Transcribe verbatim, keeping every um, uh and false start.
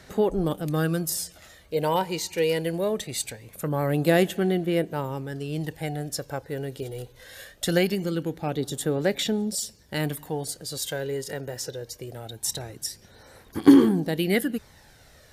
Important moments in our history and in world history, from our engagement in Vietnam and the independence of Papua New Guinea, to leading the Liberal Party to two elections, and of course as Australia's ambassador to the United States. That he never be